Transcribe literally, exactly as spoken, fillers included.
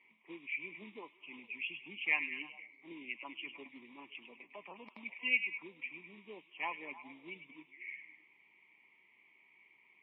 그 주민분도 지금 주시기 시험이 아니 담시 거기는 뭐 지금 다 다른 밑에 그 주민분도 자가 진행이